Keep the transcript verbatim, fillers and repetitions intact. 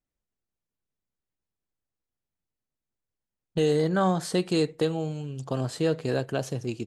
Eh, no, sé que tengo un conocido que da clases de